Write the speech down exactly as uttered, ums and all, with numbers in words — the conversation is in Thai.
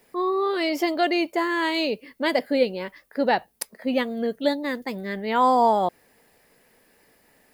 โอ๊ย ฉันก็ดีใจ ไม่ แต่คืออย่างเงี้ย คือแบบ คือยังนึกเรื่องงานแต่งงานไม่ออก